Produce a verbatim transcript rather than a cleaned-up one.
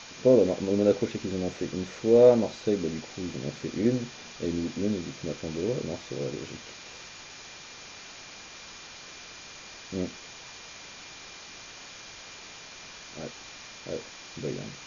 Oh là, le Monaco, je sais qu'ils en ont fait une fois. Marseille, bah, du coup, ils en ont fait une. Et nous, une, et du coup, maintenant deux. Non, c'est vrai, logique. Mm. Ouais, ouais, Bayern.